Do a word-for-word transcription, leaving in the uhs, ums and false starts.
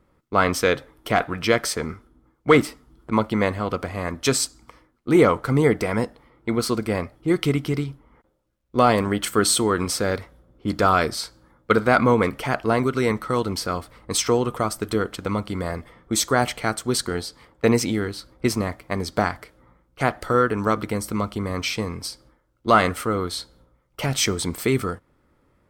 Lion said, "Cat rejects him." "Wait!" The monkey man held up a hand. "Just... Leo, come here, damn it!" He whistled again. "Here, kitty, kitty." Lion reached for his sword and said, "He dies." But at that moment, Cat languidly uncurled himself and strolled across the dirt to the monkey man, who scratched Cat's whiskers, then his ears, his neck, and his back. Cat purred and rubbed against the monkey man's shins. Lion froze. Cat shows him favor.